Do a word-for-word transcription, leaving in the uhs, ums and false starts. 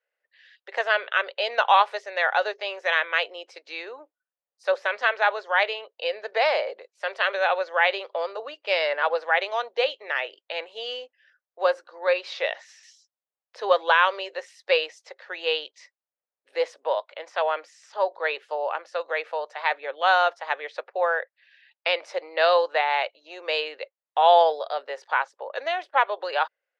because I'm I'm in the office and there are other things that I might need to do. So sometimes I was writing in the bed. Sometimes I was writing on the weekend. I was writing on date night. And he was gracious to allow me the space to create this book. And so I'm so grateful. I'm so grateful to have your love, to have your support, and to know that you made all of this possible. And there's probably a